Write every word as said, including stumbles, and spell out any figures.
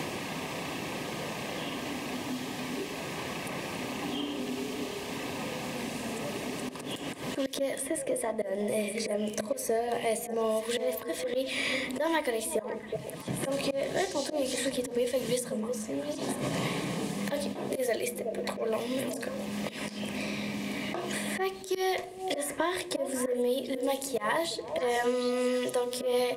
Donc c'est ce que ça donne et j'aime trop ça, c'est mon rouge à lèvres préféré dans ma collection. Donc là tantôt il y a quelque chose qui est tombé, fait que je vais se ramasser. Ok, désolée, c'était pas trop long, mais en tout cas. Fait que j'espère que vous aimez le maquillage. Euh, donc euh,